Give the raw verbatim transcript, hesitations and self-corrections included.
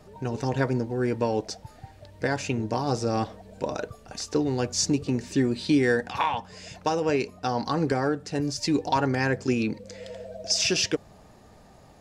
you know, without having to worry about bashing Baza, but I still don't like sneaking through here. Oh, by the way, um, On Guard tends to automatically shish go